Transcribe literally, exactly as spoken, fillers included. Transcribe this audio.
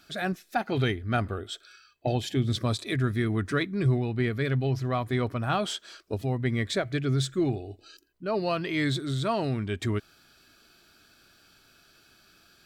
and faculty members. All students must interview with Drayton, who will be available throughout the open house, before being accepted to the school. No one is zoned to it.